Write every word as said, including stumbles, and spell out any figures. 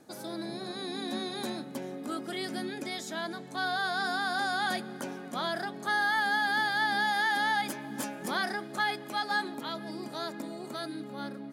Соның көкірегімде жанып қайт, барып қайт, барып қайт балам ауылға туған барып